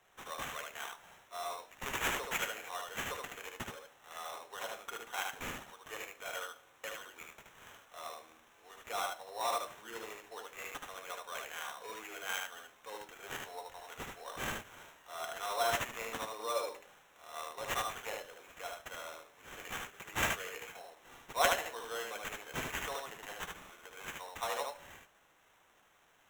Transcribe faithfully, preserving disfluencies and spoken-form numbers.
for us right now. Uh, it's still getting hard. There's still committed to it. Uh, we're having good practice. We're getting better every week. Um, we've got a lot of really important games coming up right now. O U and Akron, both divisional opponents for us. Uh, and our last game on the road, uh, let's not forget that we've got uh, we finished three straight at home. Well, I think we're very much in this. We're still in contest for the divisional title.